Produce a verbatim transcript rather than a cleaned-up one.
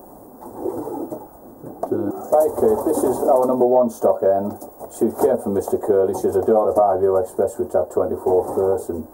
Right, Keith, this is our number one stock hen. She came from Mister Curley. She's a daughter of Highview Express, which had twenty-four first, and